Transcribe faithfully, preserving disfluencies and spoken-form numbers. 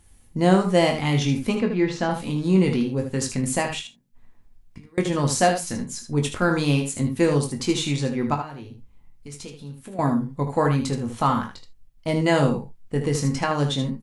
Know that as you think of yourself in unity with this conception, the original substance which permeates and fills the tissues of your body is taking form according to the thought. And know that this intelligent,